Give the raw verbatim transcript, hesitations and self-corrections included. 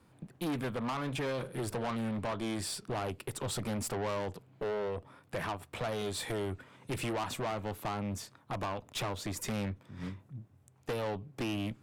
either the manager is the one who embodies like it's us against the world, or they have players who, if you ask rival fans about Chelsea's team, mm-hmm. they'll be